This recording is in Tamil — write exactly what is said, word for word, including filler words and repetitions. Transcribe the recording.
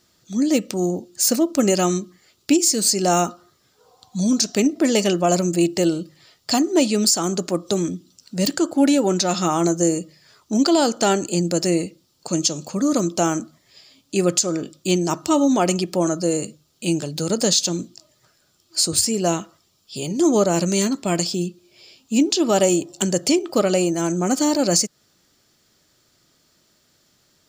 முல்லைப்பூ சிவப்பு நிறம். பி சுசிலா. மூன்று பெண் பிள்ளைகள் வளரும் வீட்டில் கண்மையும் சாந்து பொட்டும் வெறுக்கக்கூடிய ஒன்றாக ஆனது உங்களால் தான் என்பது கொஞ்சம் கொடூரம்தான். இவற்றுள் என் அப்பாவும் அடங்கி போனது எங்கள் துரதிர்ஷ்டம். சுசீலா என்ன ஓர் அருமையான பாடகி! இன்று வரை அந்த தேன் குரலை நான் மனதார ரசி